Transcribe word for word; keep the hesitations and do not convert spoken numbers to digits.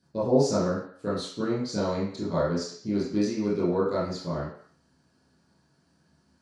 The whole summer, from spring sowing to harvest, he was busy with the work on his farm.